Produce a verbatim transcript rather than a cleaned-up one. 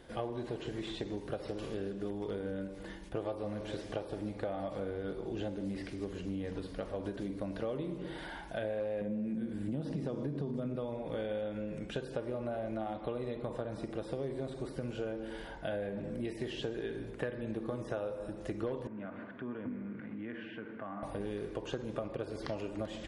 Audyt oczywiście był, był prowadzony przez pracownika Urzędu Miejskiego w Żninie do spraw audytu i kontroli. Wnioski z audytu będą przedstawione na kolejnej konferencji prasowej, w związku z tym, że jest jeszcze termin do końca tygodnia, w którym jeszcze pan, poprzedni pan prezes może wnosić